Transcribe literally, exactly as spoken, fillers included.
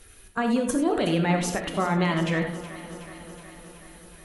I yield to nobody in my respect for our manager.